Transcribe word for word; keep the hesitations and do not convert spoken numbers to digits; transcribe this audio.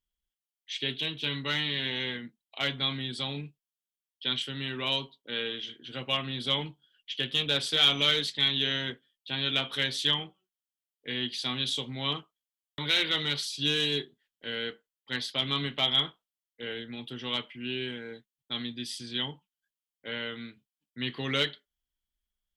Je suis quelqu'un qui aime bien euh, être dans mes zones. Quand je fais mes routes, euh, je, je repère mes zones. Je suis quelqu'un d'assez à l'aise quand il y a, quand il y a de la pression et qui s'en vient sur moi. J'aimerais remercier euh, principalement mes parents. Euh, ils m'ont toujours appuyé euh, dans mes décisions. Euh, mes colocs,